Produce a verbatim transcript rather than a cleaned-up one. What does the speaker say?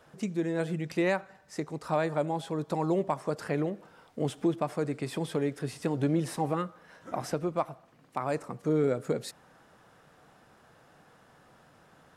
La politique de l'énergie nucléaire, c'est qu'on travaille vraiment sur le temps long, parfois très long. On se pose parfois des questions sur l'électricité en deux mille cent vingt. Alors ça peut paraître un peu, un peu absurde.